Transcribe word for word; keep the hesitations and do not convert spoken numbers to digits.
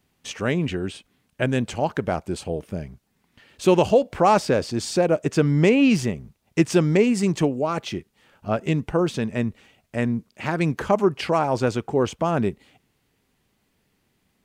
strangers, and then talk about this whole thing. So the whole process is set up. It's amazing. It's amazing to watch it uh, in person. And, and having covered trials as a correspondent,